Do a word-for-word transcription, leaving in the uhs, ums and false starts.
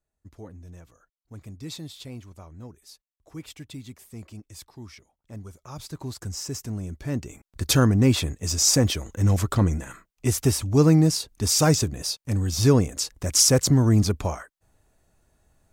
important than ever. When conditions change without notice, quick strategic thinking is crucial. And with obstacles consistently impending, determination is essential in overcoming them. It's this willingness, decisiveness, and resilience that sets Marines apart.